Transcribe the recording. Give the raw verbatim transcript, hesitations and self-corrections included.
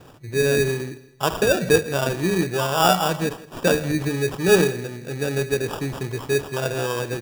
the, I said this now, I, I just started using this name, and, and then I get a cease and desist letter.